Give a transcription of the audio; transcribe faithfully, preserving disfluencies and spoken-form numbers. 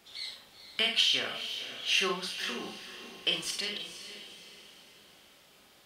Texture shows through instead